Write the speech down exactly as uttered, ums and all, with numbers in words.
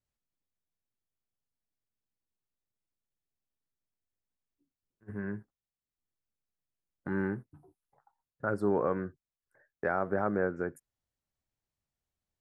Mhm. Mhm. Also, ähm, ja, wir haben ja seit